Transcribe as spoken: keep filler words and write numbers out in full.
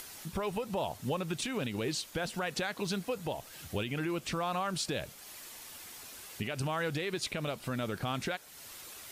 pro football. One of the two, anyways. Best right tackles in football. What are you going to do with Teron Armstead? You got Demario Davis coming up for another contract.